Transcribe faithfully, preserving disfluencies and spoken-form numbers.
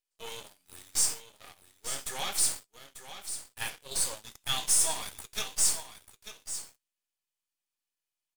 these uh, worm drives, worm drives, and also on the outside of the pellets, the pellets.